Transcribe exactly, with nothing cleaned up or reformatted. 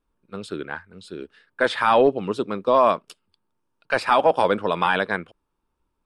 หนังสือนะหนังสือกระเช้าผมรู้สึกมันก็กระเช้าเขาขอเป็นผลไม้แล้วกัน